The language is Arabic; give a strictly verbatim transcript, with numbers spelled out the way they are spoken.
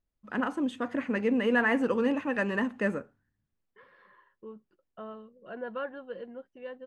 انا اصلا مش فاكره احنا جبنا ايه، لا انا عايزه الاغنيه اللي احنا غنيناها بكذا. و... اه وانا برضو ابن اختي بيقعد